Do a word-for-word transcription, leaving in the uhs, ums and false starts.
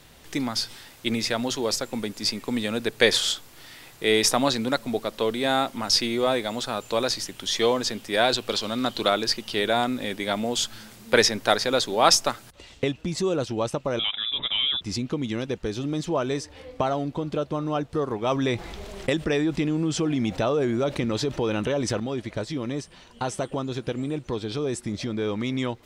Iniciamos subasta con veinticinco millones de pesos. Eh, estamos haciendo una convocatoria masiva, digamos, a todas las instituciones, entidades o personas naturales que quieran, eh, digamos, presentarse a la subasta. El piso de la subasta para el veinticinco millones de pesos mensuales para un contrato anual prorrogable. El predio tiene un uso limitado debido a que no se podrán realizar modificaciones hasta cuando se termine el proceso de extinción de dominio.